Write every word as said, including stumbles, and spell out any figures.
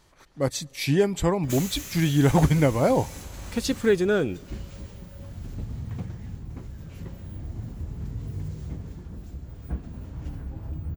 마치 지엠처럼 몸집 줄이기를 하고 있나 봐요. 캐치프레이즈는